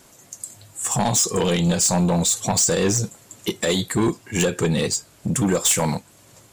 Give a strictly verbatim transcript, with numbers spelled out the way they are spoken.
France aurait une ascendance française et Aiko japonaise, d'où leur surnom.